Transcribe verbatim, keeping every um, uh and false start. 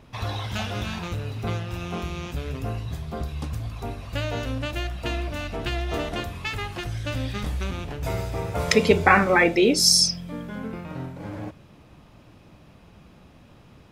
Take a band like this.